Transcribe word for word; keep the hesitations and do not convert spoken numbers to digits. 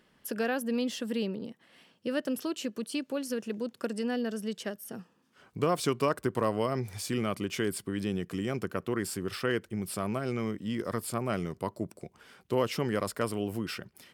гораздо меньше времени. И в этом случае пути пользователя будут кардинально различаться. Да, все так, ты права. Сильно отличается поведение клиента, который совершает эмоциональную и рациональную покупку. То, о чем я рассказывал выше.